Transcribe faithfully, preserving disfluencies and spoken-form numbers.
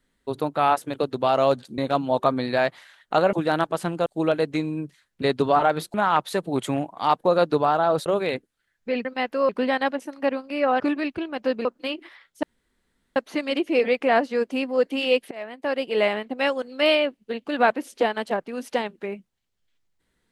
दोस्तों काश मेरे को दोबारा और जीने का मौका मिल जाए। अगर स्कूल जाना पसंद कर स्कूल वाले दिन ले दोबारा भी, मैं आपसे पूछूं आपको अगर दोबारा उस रोगे। बिल्कुल, मैं तो बिल्कुल जाना पसंद करूंगी। और बिल्कुल बिल्कुल मैं तो बिल्कुल अपनी सबसे मेरी फेवरेट क्लास जो थी वो थी एक सेवेंथ और एक इलेवेंथ, मैं उनमें बिल्कुल वापस जाना चाहती हूँ उस टाइम पे।